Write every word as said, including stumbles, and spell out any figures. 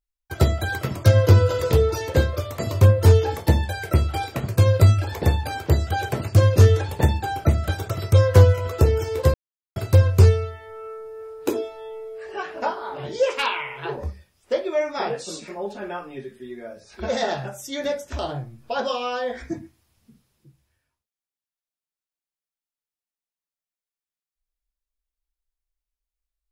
Yeah! Thank you very much. Some, some old-time mountain music for you guys. Yeah, see you next time. Bye-bye.